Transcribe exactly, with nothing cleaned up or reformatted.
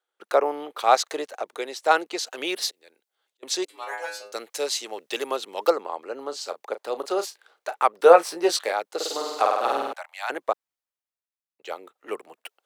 کرُن خاص کٔرِتھ افغٲنِستان کِس أمیٖر سٕنٛدٮ۪ن ییٚمہِ سۭتۍ مراٹھا سلطنتس یِمو دِلہِ منٛز مۄغل معاملن منٛز سبقت تھٲومٕژ ٲس تہٕ ابدال سٕنٛدِس قیادتس منٛز افغانن درمیانہٕ جنگ لوٚڑمُت.